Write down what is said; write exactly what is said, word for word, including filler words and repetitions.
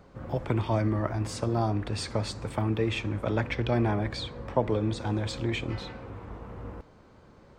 Oppenheimer and Salam discussed the foundation of electrodynamics, problems and their solutions.